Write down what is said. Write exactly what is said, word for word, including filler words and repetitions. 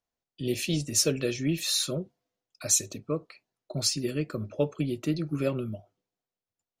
Les fils des soldats juifs sont, à cette époque, considérés comme propriété du gouvernement.